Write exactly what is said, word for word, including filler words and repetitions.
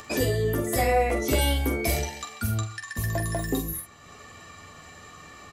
Team searching.